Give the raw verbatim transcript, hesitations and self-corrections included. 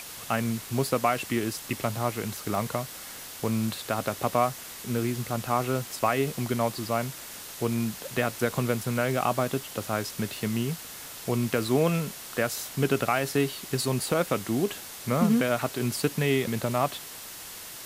Ein Musterbeispiel ist die Plantage in Sri Lanka. Und da hat der Papa eine Riesenplantage, zwei, um genau zu sein. Und der hat sehr konventionell gearbeitet, das heißt mit Chemie. Und der Sohn, der ist Mitte dreißig, ist so ein Surfer-Dude. Ne? Mhm. Der hat in Sydney im Internat